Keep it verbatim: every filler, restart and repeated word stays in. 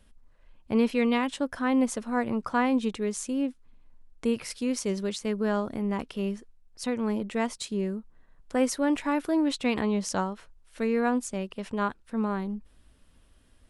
And if your natural kindness of heart inclines you to receive the excuses which they will, in that case, certainly address to you, place one trifling restraint on yourself, for your own sake, if not for mine.